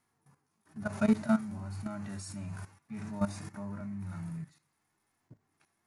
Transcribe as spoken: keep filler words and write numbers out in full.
The Python was not a snake, it was a programming language.